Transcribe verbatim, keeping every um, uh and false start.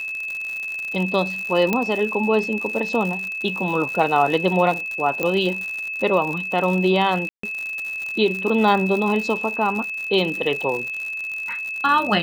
Entonces, podemos hacer el combo de cinco personas y como los carnavales demoran cuatro días, pero vamos a estar un día antes, ir turnándonos el sofá cama entre todos. Ah, bueno,